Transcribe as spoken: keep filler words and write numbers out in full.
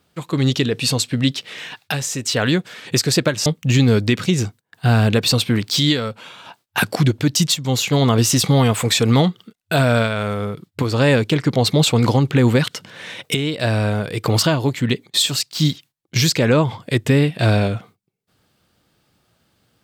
communiquer de la puissance publique à ces tiers-lieux. Est-ce que c'est pas le sens d'une déprise euh, de la puissance publique qui, euh, à coup de petites subventions en investissement et en fonctionnement, euh, poserait quelques pansements sur une grande plaie ouverte et, euh, et commencerait à reculer sur ce qui, jusqu'alors, était... Euh,